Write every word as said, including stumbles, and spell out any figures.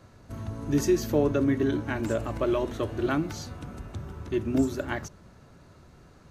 This is for the middle and the upper lobes of the lungs. It moves the axis